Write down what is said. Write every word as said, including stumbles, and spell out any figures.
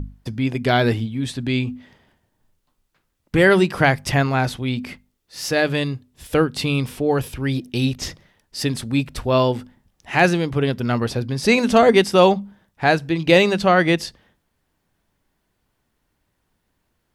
to be the guy that he used to be. Barely cracked ten last week. seven, thirteen, four, three, eight since week twelve. Hasn't been putting up the numbers. Has been seeing the targets, though. Has been getting the targets.